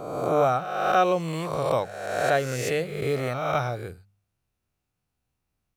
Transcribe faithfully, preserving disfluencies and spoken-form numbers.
औवा तालमनि घटक जाय मोनसे भेरिएन्ट बाहागो।